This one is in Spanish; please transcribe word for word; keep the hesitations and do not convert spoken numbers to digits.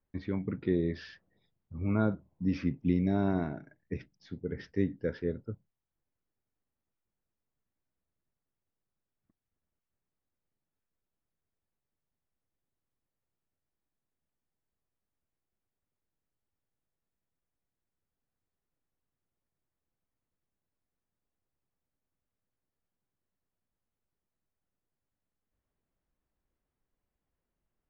atención porque es, es una disciplina es- súper estricta, ¿cierto?